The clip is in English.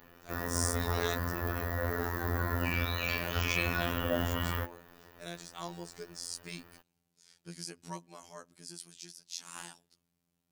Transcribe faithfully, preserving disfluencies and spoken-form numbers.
You can see the activity. And I just almost couldn't speak because it broke my heart because this was just a child.